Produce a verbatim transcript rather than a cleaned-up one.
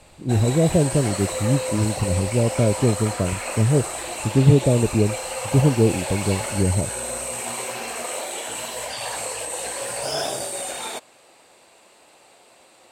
你还是要换上你的体育服，你可能还是要到健身房，然后你就是会到那边，你就会只有五分钟约好。